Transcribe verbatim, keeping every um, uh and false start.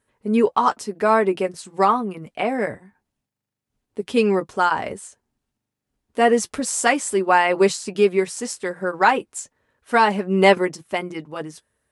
and you ought to guard against wrong and error." The king replies, "That is precisely why I wish to give your sister her rights, for I have never defended what is